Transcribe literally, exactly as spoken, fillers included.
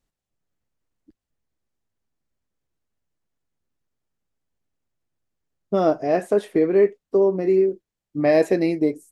हाँ, as such favourite तो मेरी, मैं ऐसे नहीं देख